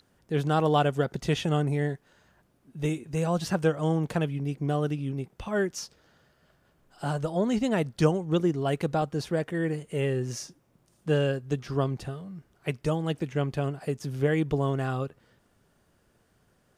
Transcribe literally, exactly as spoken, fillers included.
There's not a lot of repetition on here. They they all just have their own kind of unique melody, unique parts. Uh, the only thing I don't really like about this record is the the drum tone. I don't like the drum tone. It's very blown out.